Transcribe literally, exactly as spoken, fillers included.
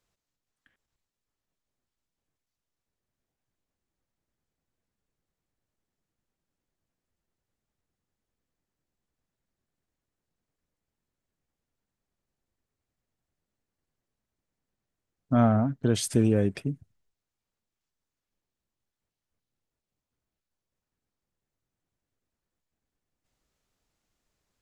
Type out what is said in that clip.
हाँ, क्रिश थ्री आई थी।